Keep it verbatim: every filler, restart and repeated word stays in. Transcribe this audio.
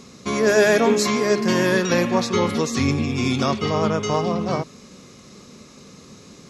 Dieron siete leguas los dos sin hablar palabra.